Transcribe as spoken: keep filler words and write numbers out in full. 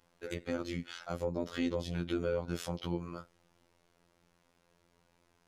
Éperdu avant d'entrer dans une demeure de fantômes.